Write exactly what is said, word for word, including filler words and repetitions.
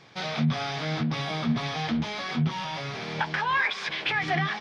Of course! Here's an